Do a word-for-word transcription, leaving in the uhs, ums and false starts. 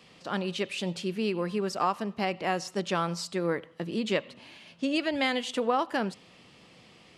on Egyptian T V, where he was often pegged as the Jon Stewart of Egypt. He even managed to welcome